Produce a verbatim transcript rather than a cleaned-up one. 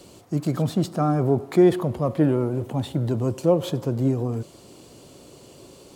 et qui consiste à invoquer ce qu'on pourrait appeler le, le principe de Butler, c'est-à-dire euh,